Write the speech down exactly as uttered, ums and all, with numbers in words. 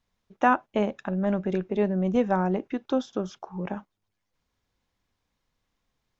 L'età è, almeno per il periodo medievale, piuttosto oscura.